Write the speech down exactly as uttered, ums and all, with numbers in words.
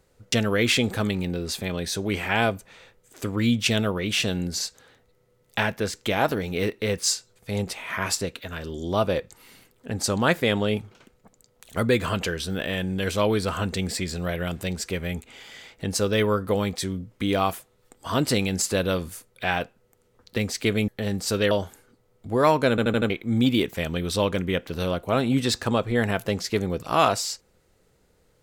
generation coming into this family. So we have three generations at this gathering. It, it's fantastic, and I love it. And so my family are big hunters, and, and there's always a hunting season right around Thanksgiving. And so they were going to be off hunting instead of at Thanksgiving. And so they were all, we're all going to, immediate family was all going to be up to, they're like, why don't you just come up here and have Thanksgiving with us?